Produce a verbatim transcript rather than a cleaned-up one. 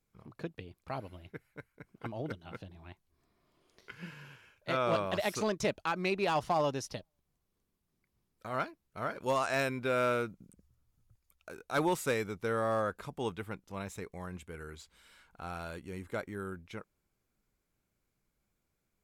No. Could be, probably. I'm old enough anyway. Oh, an excellent so... tip. Uh, maybe I'll follow this tip. All right. All right. Well, and uh, I will say that there are a couple of different, when I say orange bitters, uh, you know, you've got your...